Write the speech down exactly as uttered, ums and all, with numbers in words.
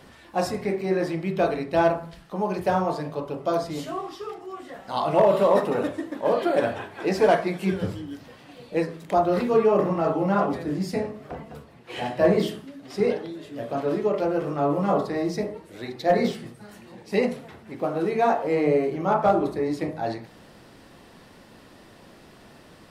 Así que, que les invito a gritar. ¿Cómo gritábamos en Cotopaxi? Show, show, bulla. No, no, otro, otro era. Otro era. Eso era aquí en Quito. Es, cuando digo yo runaguna, ustedes dicen cantarishu. ¿Sí? Y cuando digo otra vez runaguna, ustedes dicen richarishu. ¿Sí? Y cuando diga eh, imapag, ustedes dicen ayik.